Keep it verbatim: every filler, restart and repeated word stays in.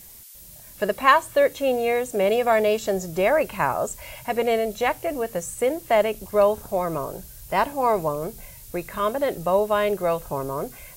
For the past thirteen years, many of our nation's dairy cows have been injected with a synthetic growth hormone. That hormone, recombinant bovine growth hormone,